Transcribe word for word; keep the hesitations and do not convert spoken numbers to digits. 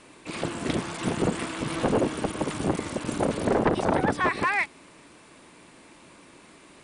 These doors are hurt.